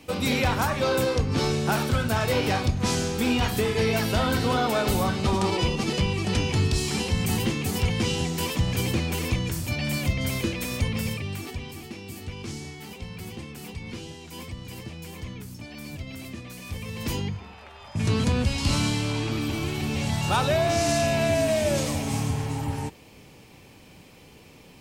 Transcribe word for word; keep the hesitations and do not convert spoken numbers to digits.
O dia raiou, astro na areia, minha sereia São João é o amor. Valeu!